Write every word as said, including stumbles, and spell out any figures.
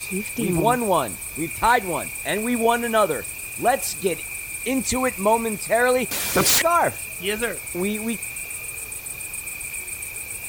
We've won one, we've tied one, and we won another. Let's get into it momentarily. Let's scarf. Yes, sir. We we.